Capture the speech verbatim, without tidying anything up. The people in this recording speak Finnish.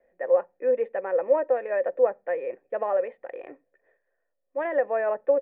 yhdistämällä muotoilijoita tuottajiin ja valmistajiin. Monelle voi olla tuttu